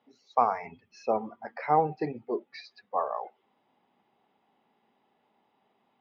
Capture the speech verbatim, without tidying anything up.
Find some accounting books to borrow.